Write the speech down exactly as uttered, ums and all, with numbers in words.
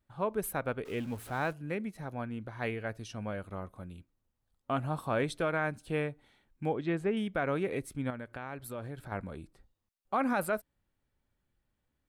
ها به سبب علم و فضل نمیتوانیم به حقیقت شما اقرار کنیم. آنها خواهش دارند که معجزه‌ای برای اطمینان قلب ظاهر فرمایید. آن حضرت